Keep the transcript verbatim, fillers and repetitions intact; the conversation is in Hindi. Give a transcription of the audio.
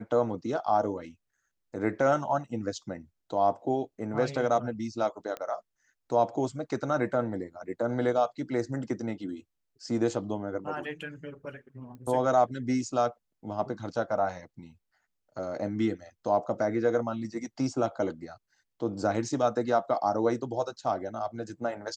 टर्म होती है R O I, return on investment. तो आपको हाँ इन्वेस्ट ये अगर तो आपने है। बीस लाख रुपया करा तो आपको उसमें कितना रिटर्न मिलेगा, रिटर्न मिलेगा आपकी प्लेसमेंट कितने की हुई, सीधे शब्दों में अगर मैं हाँ बोलूँ। रिटर्न के ऊपर तो अगर आपने बीस लाख वहां पे खर्चा करा है अपनी एमबीए में, तो आपका पैकेज अगर मान लीजिए कि तीस लाख का लग गया, तो जाहिर सी बात है कि आपका आरओआई तो बहुत अच्छा आ गया ना, आपने जितना इन्वेस्ट